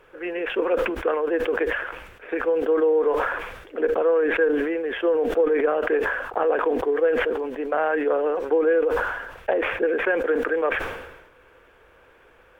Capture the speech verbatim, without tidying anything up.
Soprattutto hanno detto che secondo loro le parole di Salvini sono un po' legate alla concorrenza con Di Maio, a voler essere sempre in prima fila.